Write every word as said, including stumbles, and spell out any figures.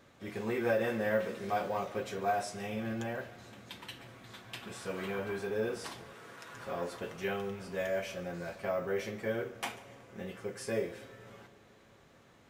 You can leave that in there, but you might want to put your last name in there, just so we know whose it is. So I'll just put Jones dash and then the calibration code, and then you click save.